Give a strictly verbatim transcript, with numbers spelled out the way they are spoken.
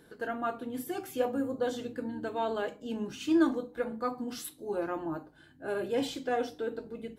Этот аромат унисекс, я бы его даже рекомендовала и мужчинам, вот прям как мужской аромат. Я считаю, что это будет